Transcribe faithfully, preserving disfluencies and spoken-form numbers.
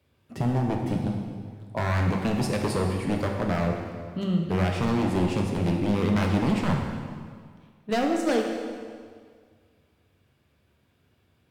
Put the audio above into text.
Timon with T. On the previous episode, which we talked about mm. the rationalizations in the linear imagination. That was like